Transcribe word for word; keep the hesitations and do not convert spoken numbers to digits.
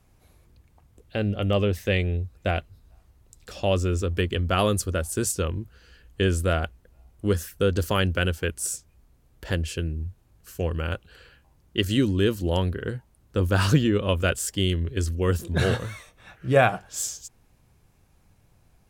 And another thing that causes a big imbalance with that system is that with the defined benefits pension format, if you live longer, the value of that scheme is worth more. Yeah.